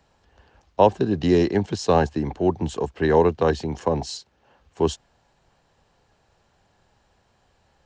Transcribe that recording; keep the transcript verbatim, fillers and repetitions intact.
After the D A emphasized the importance of prioritizing funds for